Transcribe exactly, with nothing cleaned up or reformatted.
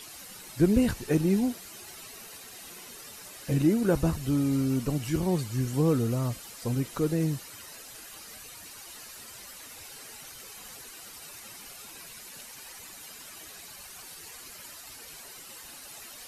de merde, elle est où? Elle est où la barre de d'endurance du vol là? Sans déconner.